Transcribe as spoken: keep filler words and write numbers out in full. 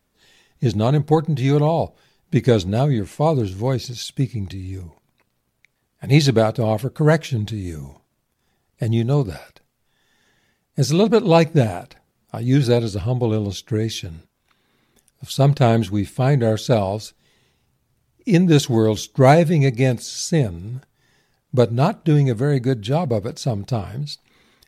is not important to you at all, because now your Father's voice is speaking to you. And He's about to offer correction to you. And you know that. It's a little bit like that. I use that as a humble illustration. Sometimes we find ourselves in this world striving against sin, but not doing a very good job of it sometimes.